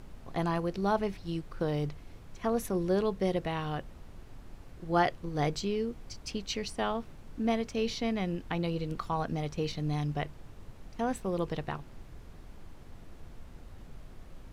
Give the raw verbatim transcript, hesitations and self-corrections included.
And I would love if you could tell us a little bit about what led you to teach yourself meditation. And I know you didn't call it meditation then, but tell us a little bit about